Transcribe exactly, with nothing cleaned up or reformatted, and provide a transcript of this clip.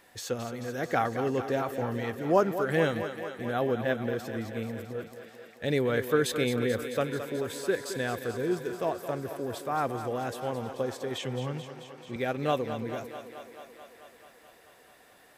So, you know, that guy really looked out for me. If it wasn't for him, you know, I wouldn't have most of these games. But anyway, first game, we have Thunder Force six. Now, for those that thought Thunder Force five was the last one on the PlayStation one, we got another one. We got